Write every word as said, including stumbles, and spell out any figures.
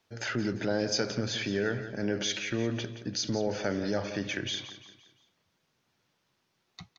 through the planet's atmosphere and obscured its more familiar features.